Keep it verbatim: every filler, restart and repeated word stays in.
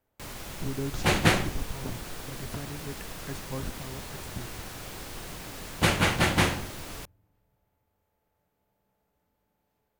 Bulldogs use the power by defining it as horsepower at speed.